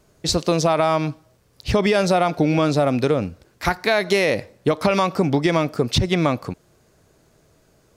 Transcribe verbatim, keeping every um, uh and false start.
있었던 사람, 협의한 사람, 공모한 사람들은 각각의 역할만큼, 무게만큼, 책임만큼